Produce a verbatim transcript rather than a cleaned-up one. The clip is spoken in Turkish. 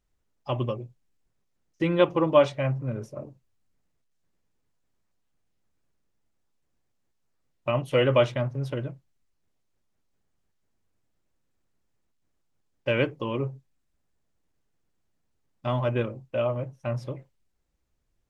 Abu Dhabi. Singapur'un başkenti neresi abi? Tamam, söyle başkentini söyle. Evet, doğru. Tamam, hadi devam et. Sen sor.